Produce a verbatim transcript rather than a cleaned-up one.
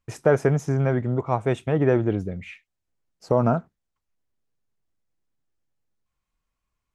İsterseniz sizinle bir gün bir kahve içmeye gidebiliriz demiş. Sonra